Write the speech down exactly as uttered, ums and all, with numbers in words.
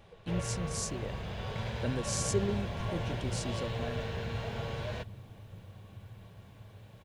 insincere than the silly prejudices of man.